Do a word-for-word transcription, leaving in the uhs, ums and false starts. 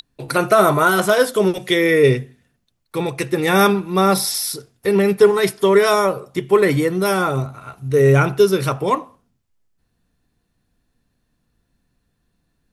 tanta mamada, ¿sabes? Como que, como que tenía más en mente una historia tipo leyenda de antes del Japón.